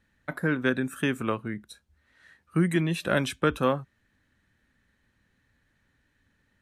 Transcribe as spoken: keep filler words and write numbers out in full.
Makel, wer den Freveler rügt. Rüge nicht einen Spötter,